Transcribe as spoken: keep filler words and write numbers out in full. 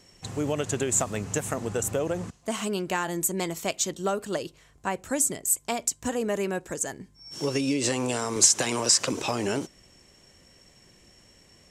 We wanted to do something different with this building. The hanging gardens are manufactured locally by prisoners at Pirimarima Prison. Well, they're using um, stainless component.